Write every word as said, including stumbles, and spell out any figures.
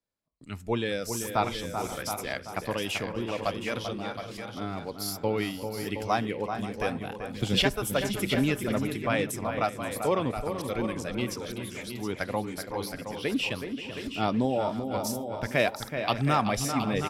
в более, более старшем возрасте, которое еще было подвержено а, вот той рекламе от Nintendo. Сейчас эта статистика медленно выгибается в обратную сторону, потому что рынок заметил, что существует огромный спрос среди женщин, а, но вот такая одна массивная